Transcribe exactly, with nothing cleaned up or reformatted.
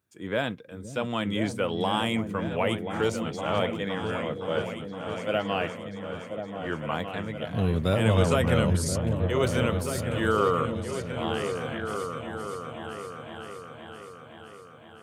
event, and someone used a line from White Christmas. Oh, I can't even remember what it was, but I'm like, you're my kind of guy. Oh, that and it was like an obs- it was an obscure line.